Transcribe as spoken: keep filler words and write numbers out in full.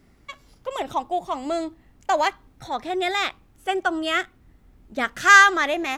ก็เหมือนของกูของมึงแต่ว่าขอแค่นี้แหละเส้นตรงเนี้ยอย่าข้ามมาได้ไหม